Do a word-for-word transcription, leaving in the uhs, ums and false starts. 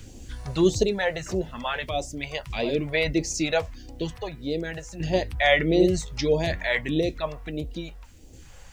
दूसरी मेडिसिन हमारे पास में है आयुर्वेदिक सिरप। दोस्तों ये मेडिसिन है एडमिंस, जो है एडले कंपनी की